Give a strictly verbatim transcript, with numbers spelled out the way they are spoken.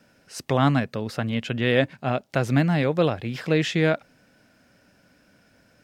s planétou sa niečo deje a tá zmena je oveľa rýchlejšia.